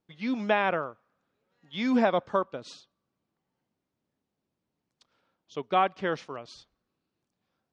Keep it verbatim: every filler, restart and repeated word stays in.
You matter. You have a purpose. So God cares for us.